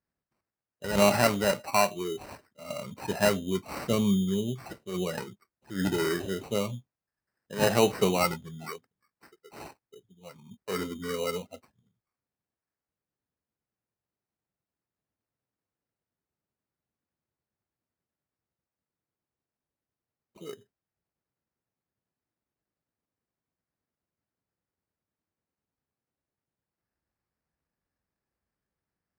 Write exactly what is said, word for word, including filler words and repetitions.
And then I'll have that pot roast um, to have with some meals for like three days or so. And that helps a lot of the meal. So that's like one part of the meal I don't have to eat. Good.